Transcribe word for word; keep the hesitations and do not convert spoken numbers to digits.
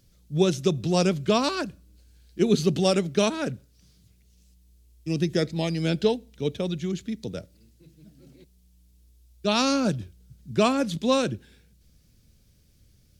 was the blood of God. It was the blood of God. You don't think that's monumental? Go tell the Jewish people that. God, God's blood.